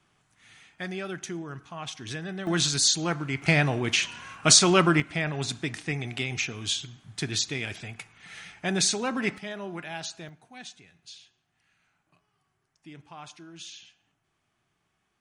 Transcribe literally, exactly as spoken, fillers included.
And the other two were imposters. And then there was a celebrity panel, which a celebrity panel is a big thing in game shows to this day, I think. And the celebrity panel would ask them questions. The imposters